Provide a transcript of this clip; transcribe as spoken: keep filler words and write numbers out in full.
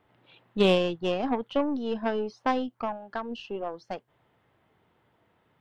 爺爺好鍾意去西貢金樹路食